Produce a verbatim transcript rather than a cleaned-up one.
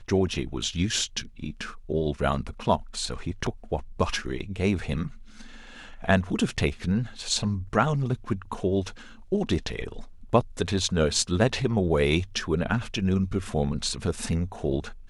Georgie was used to eat all round the clock, so he took what Buttery gave him, and would have taken some brown liquid called audit ale, but that his nurse led him away to an afternoon performance of a thing called